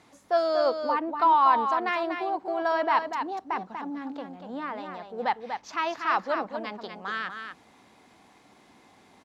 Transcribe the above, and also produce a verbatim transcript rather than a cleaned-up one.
สึกวันก่อนเจ้านายยังพูดกับกูเลยแบบเนี่ยแปมเขาทำงานเก่งนะเนี่ยอะไรเงี้ยกูแบบใช่ค่ะเพื่อนหนูทำงานเก่งมาก